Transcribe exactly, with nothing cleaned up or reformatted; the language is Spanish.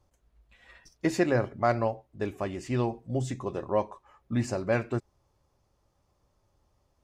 Es el hermano del fallecido músico de rock Luis Alberto Spinetta.